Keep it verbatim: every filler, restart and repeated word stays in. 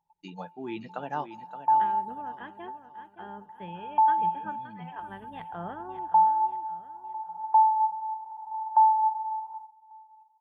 Thì ngoài Phú Yên nó có cái đó hông? Nó có cái đó À, đúng rồi, có chứ. Ờ, sẽ có những cái homestay hoặc là cái nhà ở